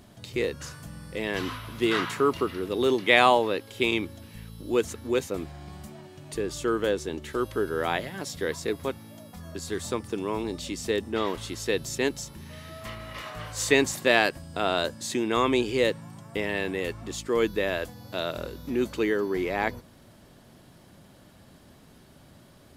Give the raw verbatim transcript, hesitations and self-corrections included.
kids, and the interpreter, the little gal that came with with them to serve as interpreter, I asked her, I said, what, is there something wrong? And she said, no. She said, since since that uh, tsunami hit and it destroyed that uh, nuclear reactor,